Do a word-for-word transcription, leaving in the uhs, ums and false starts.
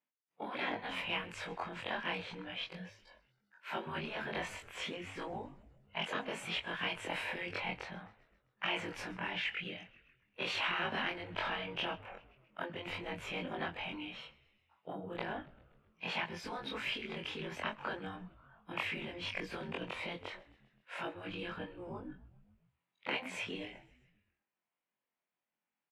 oder in der fernen Zukunft erreichen möchtest. Formuliere das Ziel so, als ob es sich bereits erfüllt hätte. Also zum Beispiel, ich habe einen tollen Job und bin finanziell unabhängig. Oder ich habe so und so viele Kilos abgenommen und fühle mich gesund und fit. Formuliere nun dein Ziel.